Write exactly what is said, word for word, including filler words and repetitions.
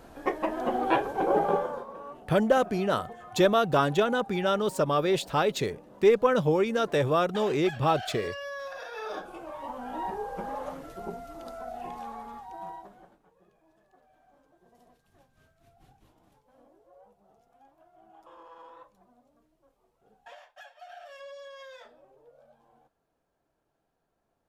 ઠંડા પીણાં, જેમાં ગાંજાના પીણાંનો સમાવેશ થાય છે, તે પણ હોળીના તહેવારનો એક ભાગ છે.